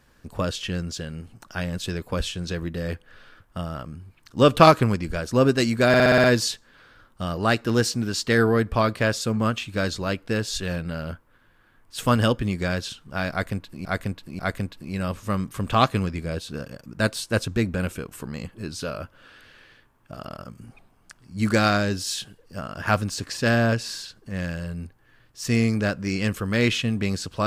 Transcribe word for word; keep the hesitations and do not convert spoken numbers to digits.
questions, and I answer their questions every day. Um, love talking with you guys. Love it that you guys uh, like to listen to the Steroid Podcast so much. You guys like this, and uh, it's fun helping you guys. I, I can, I can, I can, you know, from from talking with you guys. Uh, that's that's a big benefit for me. Is uh, um, you guys uh, having success and seeing that the information being supplied